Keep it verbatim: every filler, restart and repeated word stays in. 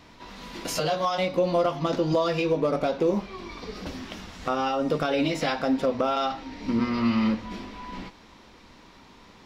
Assalamualaikum warahmatullahi wabarakatuh. uh, Untuk kali ini saya akan coba hmm,